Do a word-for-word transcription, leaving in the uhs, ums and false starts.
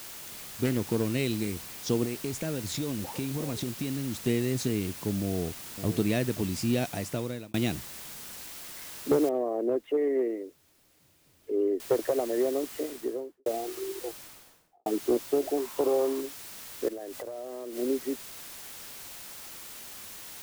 Bueno, coronel, eh, sobre esta versión, ¿qué información tienen ustedes eh, como autoridades de policía a esta hora de la mañana? Bueno, anoche, eh, cerca de la medianoche, llegaron al puesto de control de la entrada al municipio